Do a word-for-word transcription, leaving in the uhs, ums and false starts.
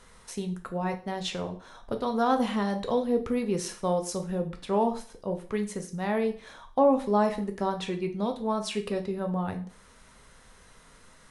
seemed quite natural, but on the other hand, all her previous thoughts of her betrothed, of Princess Mary, or of life in the country did not once recur to her mind.